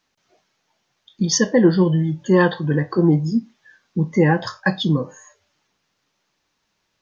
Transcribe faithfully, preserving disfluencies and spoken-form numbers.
Il s'appelle aujourd'hui Théâtre de la Comédie ou Théâtre Akimov.